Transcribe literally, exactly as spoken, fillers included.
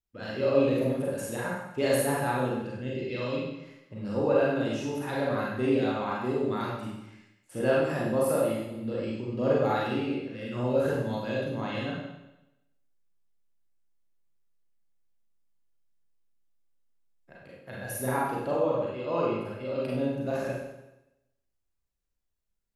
بقى إيه آي ده كمان في الأسلحة، في أسلحة اتعملت بتقنية الAI، إن هو لما يشوف حاجة معدية أو عدو معدي في لمح البصر يكون دا يكون ضارب عليه لأن هو واخد معطيات معينة. الأسلحة بتتطور بالAI، فالAI كمان تدخل.